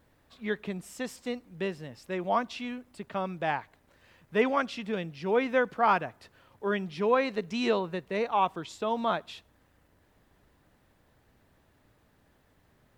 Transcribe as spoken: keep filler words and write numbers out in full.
your consistent business. They want you to come back. They want you to enjoy their product or enjoy the deal that they offer so much